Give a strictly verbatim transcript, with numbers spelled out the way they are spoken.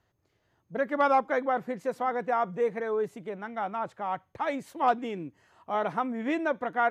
Break के बाद आपका एक बार फिर से स्वागत है। आप देख रहे हो इसी के नंगा नाच का अट्ठाईसवां दिन और हम विभिन्न प्रकार